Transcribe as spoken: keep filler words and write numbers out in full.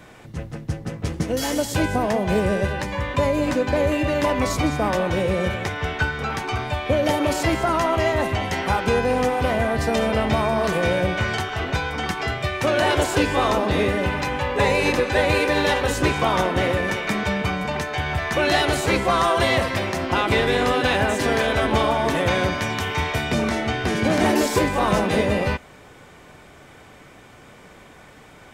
Let me sleep on it, baby, baby, let me sleep on it. Let me sleep on it, I'll give you an answer in the morning. Let me sleep on it, baby, baby, let me sleep on it. Let me sleep on it, I'll give you an answer in the morning. Let me sleep on it.